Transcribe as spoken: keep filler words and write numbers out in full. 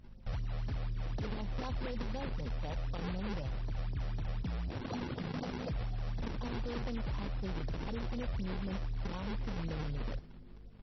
It has software development kits on Monday. The algorithm calculated body and its movements down to the millimeter.